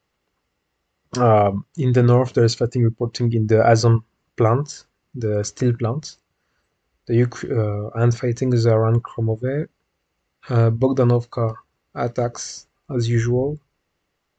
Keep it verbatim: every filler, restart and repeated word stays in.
Um, in the north, there is fatigue reporting in the Azon plant, the steel plant. The Uk uh, and fighting Zaran Kromove. Uh, Bogdanovka attacks as usual.